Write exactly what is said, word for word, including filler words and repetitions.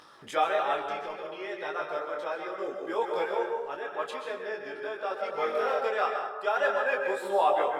જ્યારે આઈટી કંપનીએ તેના કર્મચારીઓનો ઉપયોગ કર્યો અને પછી તેમને નિર્દયતાથી બળતરા કર્યા ત્યારે મને ગુસ્સો આવ્યો.